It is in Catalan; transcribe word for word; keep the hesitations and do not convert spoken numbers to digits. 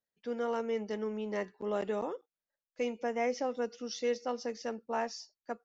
Excepte un element denominat coleró que impedeix el retrocés dels exemplars capturats.